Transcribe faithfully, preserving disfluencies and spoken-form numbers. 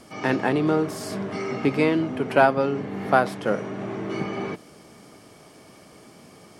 and animals began to travel faster.